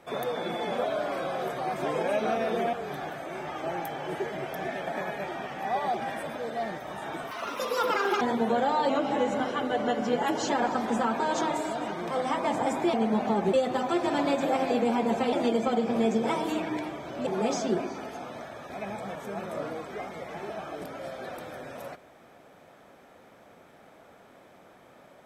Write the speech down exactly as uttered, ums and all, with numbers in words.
المباراة يحرز محمد مجدي أفشة رقم تسعة عشر الهدف الثاني المقابل. يتقدم النادي الأهلي بهدفين لفريق النادي الأهلي لا شيء.